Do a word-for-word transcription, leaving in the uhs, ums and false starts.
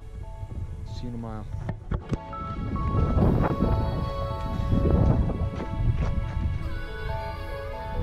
See you in a mile.